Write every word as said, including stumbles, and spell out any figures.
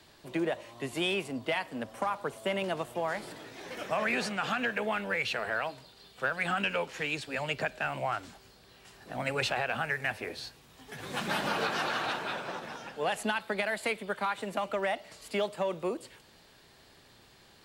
Due to disease and death and the proper thinning of a forest? Well, we're using the hundred to one ratio, Harold. For every hundred oak trees, we only cut down one. I only wish I had a hundred nephews. Well, let's not forget our safety precautions, Uncle Red. Steel-toed boots,